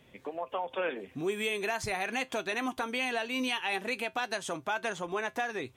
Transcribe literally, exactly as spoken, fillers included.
¿Y cómo están ustedes? Muy bien, gracias. Ernesto, tenemos también en la línea a Enrique Patterson. Patterson, buenas tardes.